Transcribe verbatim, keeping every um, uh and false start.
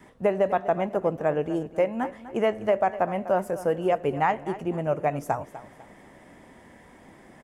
del Departamento de Contraloría Interna y del Departamento de Asesoría Penal y Crimen Organizado.